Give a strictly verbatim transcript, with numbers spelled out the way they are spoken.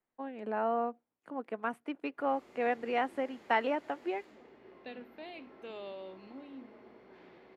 Un helado como que más típico que vendría a ser Italia también. Perfecto, muy